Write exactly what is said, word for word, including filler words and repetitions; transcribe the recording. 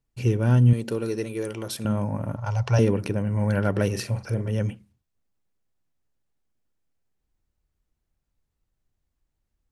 de baño y todo lo que tiene que ver relacionado a, a la playa, porque también vamos a ir a la playa si vamos a estar en Miami.